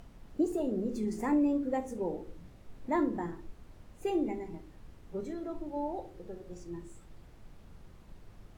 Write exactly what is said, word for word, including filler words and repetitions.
にせんにじゅうさんねんくがつ号ナンバーせんななひゃくごじゅうろくごうをお届けします。